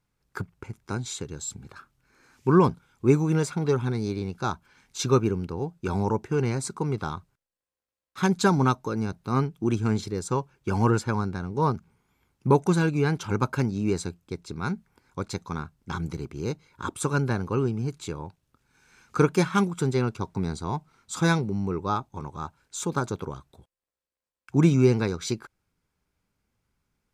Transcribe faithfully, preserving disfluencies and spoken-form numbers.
급했던 시절이었습니다. 물론 외국인을 상대로 하는 일이니까 직업 이름도 영어로 표현해야 했을 겁니다. 한자 문화권이었던 우리 현실에서 영어를 사용한다는 건 먹고 살기 위한 절박한 이유에서겠지만 어쨌거나 남들에 비해 앞서간다는 걸 의미했죠. 그렇게 한국전쟁을 겪으면서 서양 문물과 언어가 쏟아져 들어왔고 우리 유행가 역시